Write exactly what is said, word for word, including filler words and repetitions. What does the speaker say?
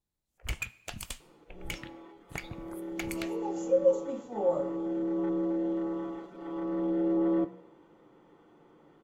I've seen this before.